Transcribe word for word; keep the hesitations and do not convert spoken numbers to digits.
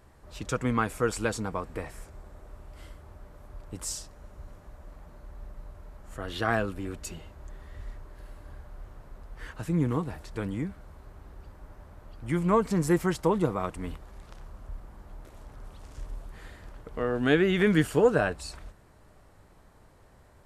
She taught me my first lesson about death. It's fragile beauty. I think you know that, don't you? You've known since they first told you about me. Or maybe even before that.